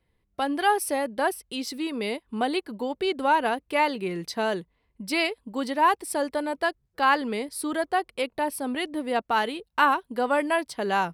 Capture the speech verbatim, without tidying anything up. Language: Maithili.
पन्द्रह सए दस ईस्वी मे मलिक गोपी द्वारा कयल गेल छल, जे गुजरात सल्तनतक कालमे सूरतक एकटा समृद्ध व्यापारी आ गवर्नर छलाह।